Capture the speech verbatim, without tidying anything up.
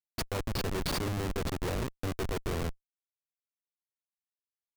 seguir sent molt desigual en tot el planeta.